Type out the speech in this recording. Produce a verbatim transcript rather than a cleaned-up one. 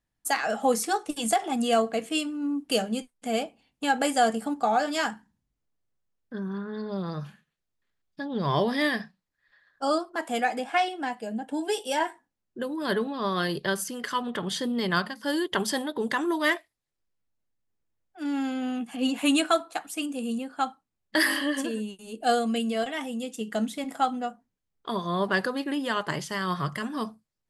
Dạo hồi trước thì rất là nhiều cái phim kiểu như thế, nhưng mà bây giờ thì không có đâu nhá. À, nó ngộ ha. Ừ, mà thể loại đấy hay mà kiểu nó thú vị á. Đúng rồi, đúng rồi. Ờ, xuyên không trọng sinh này nọ các thứ, trọng sinh nó cũng cấm luôn á. Ừm, hình hình như không, trọng sinh thì hình như không. Chỉ ờ mình nhớ là hình như chỉ cấm xuyên không thôi. Ồ, bạn có biết lý do tại sao họ cấm không?